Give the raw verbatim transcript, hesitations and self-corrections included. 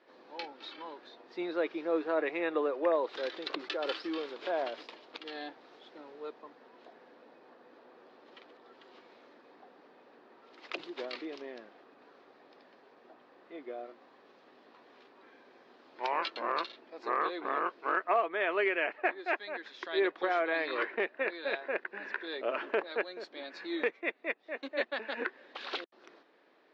Oh, smokes. Seems like he knows how to handle it well, so I think he's got a few in the past. Yeah, just going to lip him. You got him, be a man. You got him. That's a big one. Oh man, look at that. Look at his fingers, he's trying to push proud angler. Look at that. That's big. Uh, that wingspan's huge.